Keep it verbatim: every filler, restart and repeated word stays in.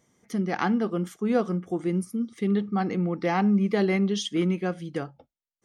Dialekten der anderen früheren Provinzen findet man im modernen Niederländisch weniger wieder.